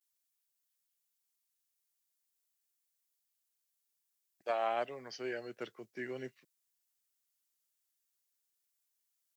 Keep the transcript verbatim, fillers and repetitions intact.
Claro, no se debía meter contigo ni